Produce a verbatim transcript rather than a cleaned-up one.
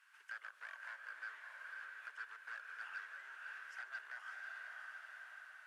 kita nak buat apa-apa dan macam benda dah ini sangatlah